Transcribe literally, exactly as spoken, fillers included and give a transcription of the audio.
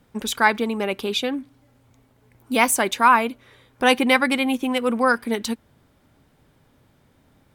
prescribed any medication? Yes, I tried, but I could never get anything that would work, and it took